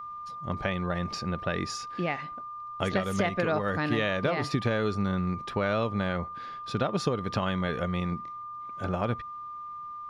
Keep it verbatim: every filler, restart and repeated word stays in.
I'm paying rent in the place. Yeah. I got to make it, it work. Kind of, yeah, that yeah. was two thousand twelve now. So that was sort of a time, I, I mean, a lot of people